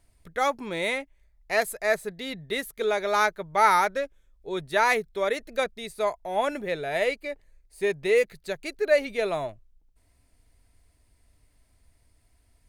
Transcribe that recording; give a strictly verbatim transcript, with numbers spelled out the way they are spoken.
लैपटॉपमे SSD. Disc लगलाक बाद ओ जाहि त्वरित गतिसँ ऑन भेलैक से देखि चकित रहि गेलहुँ।